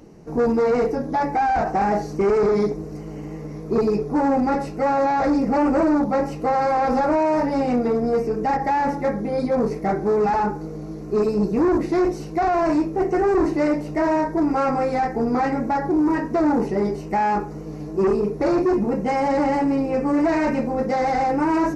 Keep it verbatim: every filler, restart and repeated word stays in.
І кумочко, і голубочко, завари мені судака, щоб юшка була. І Юшечка, і Петрушечка, кума моя, кума люба, кума душечка. І пити будем, і гуляти будем, а